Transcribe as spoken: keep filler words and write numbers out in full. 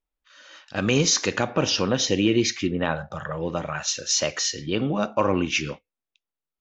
A més que cap persona seria discriminada per raó de raça, sexe, llengua o religió.